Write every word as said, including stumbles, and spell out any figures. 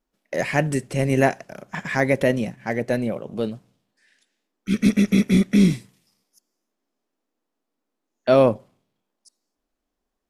حد تاني لا، حاجة تانية، حاجة تانية وربنا. اه.